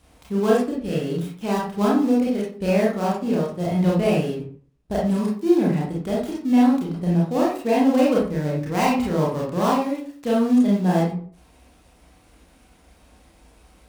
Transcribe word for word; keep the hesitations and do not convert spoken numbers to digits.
who was the page, cast one look at the fair Graciosa and obeyed. But no sooner had the Duchess mounted than the horse ran away with her and dragged her over briars, stones, and mud.